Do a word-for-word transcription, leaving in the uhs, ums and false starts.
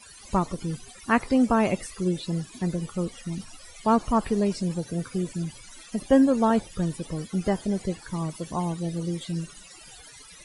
property, acting by exclusion and encroachment, while population was increasing, has been the life principle and definitive cause of all revolutions.